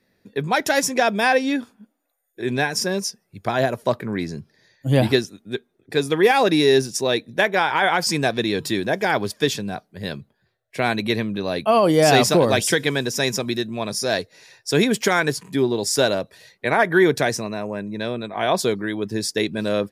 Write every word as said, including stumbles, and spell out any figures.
if Mike Tyson got mad at you in that sense, he probably had a fucking reason. Yeah. Because the, because the reality is, it's like that guy. I, I've seen that video too. That guy was fishing that him, trying to get him to like, oh yeah, say something, like trick him into saying something he didn't want to say. So he was trying to do a little setup. And I agree with Tyson on that one, you know. And I also agree with his statement of,